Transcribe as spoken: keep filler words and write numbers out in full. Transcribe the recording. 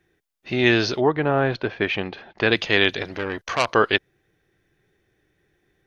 He is organized, efficient, dedicated and very proper in